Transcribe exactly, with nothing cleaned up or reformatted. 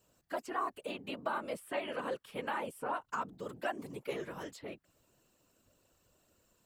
कचराक एहि डिब्बा में सड़ि रहल खेनाइ सँ आब दुर्गंध निकलि रहल छैक।